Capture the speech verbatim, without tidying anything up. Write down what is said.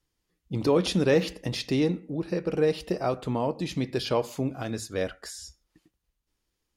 Im deutschen Recht entstehen Urheberrechte automatisch mit der Schaffung eines Werks.